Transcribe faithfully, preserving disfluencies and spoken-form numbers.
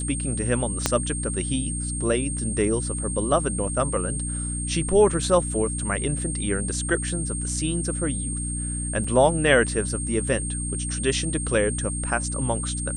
speaking to him on the subject of the heaths, glades, and dales of her beloved Northumberland, she poured herself forth to my infant ear in descriptions of the scenes of her youth, and long narratives of the event which tradition declared to have passed amongst them.